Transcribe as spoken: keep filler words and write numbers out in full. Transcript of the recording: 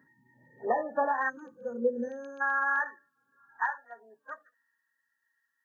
ليس لها مصدر من مال الذي تكسب